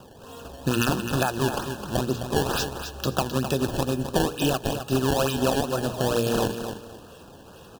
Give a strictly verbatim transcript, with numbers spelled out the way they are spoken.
la luz, la luz totalmente diferente, y a partir de ahí ya, bueno, pues